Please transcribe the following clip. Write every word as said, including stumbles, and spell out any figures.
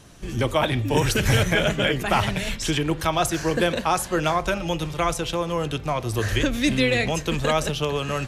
lokalin poshtë. Kështu që nuk kam asnjë problem as për natën, mund të më thrasësh edhe në orën dy të natës do të vi. Mund të më thrasësh edhe në orën